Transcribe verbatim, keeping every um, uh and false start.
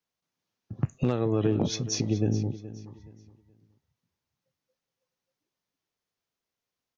Leɣdeṛ yusa-d seg idammen.